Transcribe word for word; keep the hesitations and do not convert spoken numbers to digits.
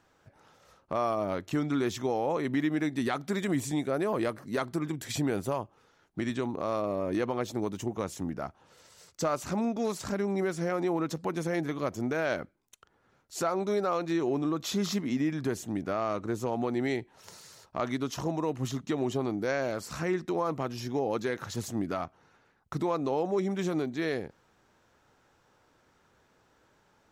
아, 기운들 내시고 미리미리 이제 약들이 좀 있으니까요. 약 약들을 좀 드시면서 미리 좀 아, 예방하시는 것도 좋을 것 같습니다. 자, 삼구사육님의 사연이 오늘 첫 번째 사연이 될 것 같은데 쌍둥이 낳은 지 오늘로 칠십일 일 됐습니다. 그래서 어머님이 아기도 처음으로 보실 겸 오셨는데 사 일 동안 봐주시고 어제 가셨습니다. 그동안 너무 힘드셨는지